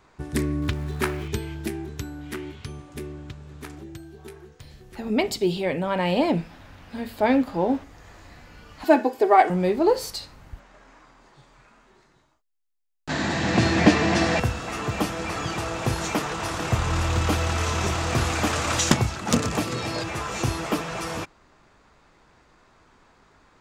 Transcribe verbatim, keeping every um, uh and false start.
They were meant to be here at nine a m. No phone call. Have I booked the right removalist?